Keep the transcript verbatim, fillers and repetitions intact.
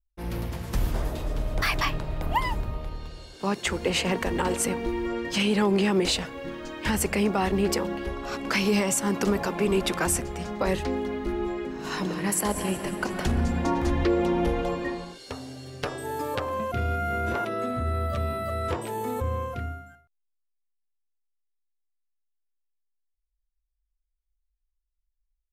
Bye bye. बहुत छोटे शहर करनाल से हूँ, यही रहूंगी हमेशा, यहाँ से कहीं बाहर नहीं जाऊंगी। आपका ये एहसान तो मैं कभी नहीं चुका सकती, पर हमारा साथ यही तक का था।